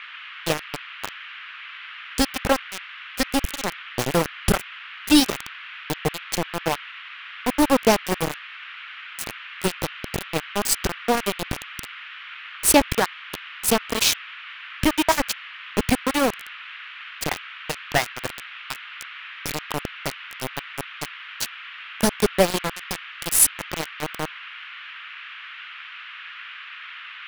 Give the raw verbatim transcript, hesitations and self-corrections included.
si attrae, si accresce, più vivace e più curioso. Cioè, è bello. Quanto è bello che si aprono.